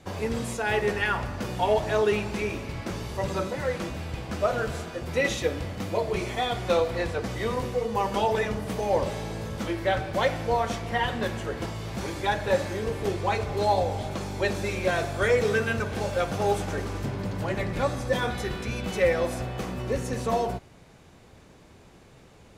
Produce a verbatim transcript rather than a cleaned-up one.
inside and out, all L E D. From the Mary Butters edition, what we have though is a beautiful marmoleum floor. We've got whitewashed cabinetry. We've got that beautiful white walls with the uh, gray linen upholstery. When it comes down to details, this is all